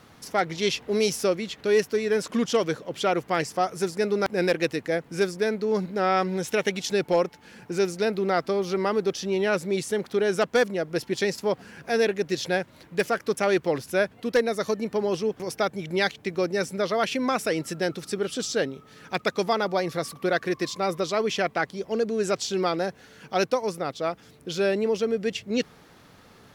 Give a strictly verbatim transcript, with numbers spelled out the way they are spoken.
Gdzieś umiejscowić, to jest to jeden z kluczowych obszarów państwa ze względu na energetykę, ze względu na strategiczny port, ze względu na to, że mamy do czynienia z miejscem, które zapewnia bezpieczeństwo energetyczne de facto całej Polsce. Tutaj na zachodnim Pomorzu w ostatnich dniach i tygodniach zdarzała się masa incydentów w cyberprzestrzeni. Atakowana była infrastruktura krytyczna, zdarzały się ataki, one były zatrzymane, ale to oznacza, że nie możemy być nie